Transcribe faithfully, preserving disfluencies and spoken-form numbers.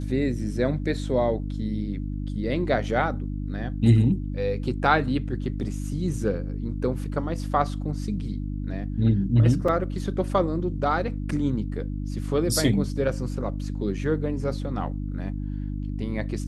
vezes é um pessoal que, que é engajado, né? Uhum. É, que tá ali porque precisa, então fica mais fácil conseguir, né? Uhum. Mas claro que isso eu tô falando da área clínica. Se for levar Sim. em consideração, sei lá, psicologia organizacional, né? Que tem a questão